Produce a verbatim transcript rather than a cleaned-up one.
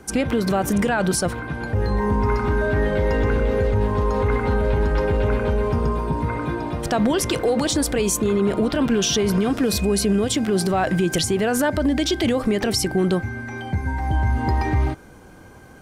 В Москве плюс двадцать градусов. В Тобольске облачно с прояснениями. Утром плюс шесть, днем плюс восемь, ночью плюс два. Ветер северо-западный до четырёх метров в секунду.